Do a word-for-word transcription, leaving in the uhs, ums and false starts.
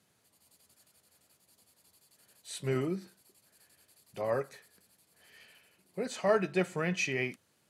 smooth, dark, but it's hard to differentiate